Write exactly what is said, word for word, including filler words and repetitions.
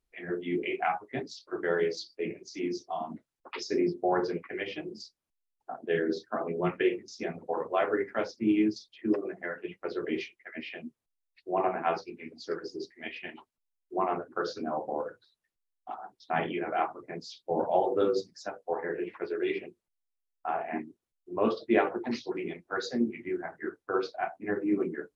interview eight applicants for various vacancies on the city's boards and commissions. Uh, there's currently one vacancy on the Board of Library Trustees, two on the Heritage Preservation Commission, one on the Housing and Human Services Commission, one on the Personnel Board. Uh, tonight you have applicants for all of those except for Heritage Preservation. Uh, and most of the applicants will be in person. You do have your first interview and your